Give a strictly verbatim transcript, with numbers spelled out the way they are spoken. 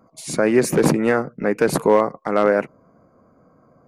Saihestezina, nahitaezkoa, halabeharrezkoa.